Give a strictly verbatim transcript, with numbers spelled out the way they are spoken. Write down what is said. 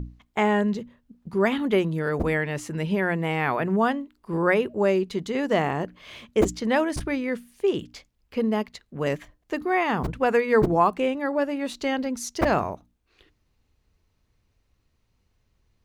and grounding your awareness in the here and now. And one great way to do that is to notice where your feet connect with the ground, whether you're walking or whether you're standing still.